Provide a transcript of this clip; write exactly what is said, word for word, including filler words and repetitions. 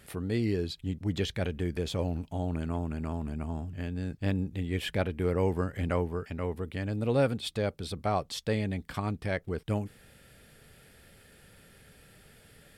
for me is you, we just got to do this on, on and on and on and on. And, and, and you just got to do it over and over and over again. And the eleventh step is about staying in contact with, don't